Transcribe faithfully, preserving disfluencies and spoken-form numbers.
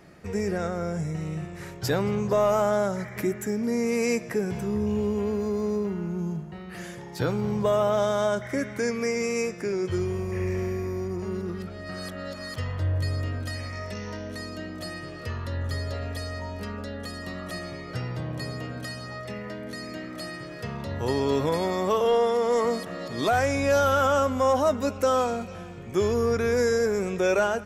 चंबा कितने कदूर, चंबा कितने कदूर। ओ हो हो लाइया मोहब्बता दूर दराज।